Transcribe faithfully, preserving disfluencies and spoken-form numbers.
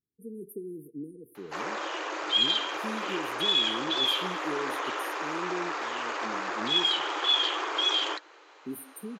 Imaginative metaphor. What he is doing is he is expanding our imagination. He's teaching